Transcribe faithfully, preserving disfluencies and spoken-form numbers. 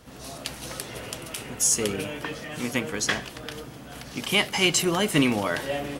Let's see. Let me think for a sec. You can't pay two life anymore.